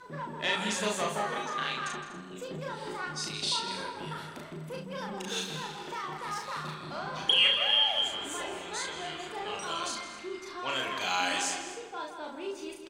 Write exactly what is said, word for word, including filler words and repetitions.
And he still sells it for nineteen. See shit. One of the guys.